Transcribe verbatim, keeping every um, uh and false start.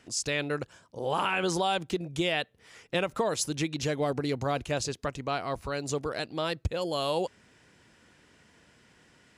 standard, live as live can get. And, of course, the Jiggy Jaguar radio broadcast is brought to you by our friends over at MyPillow.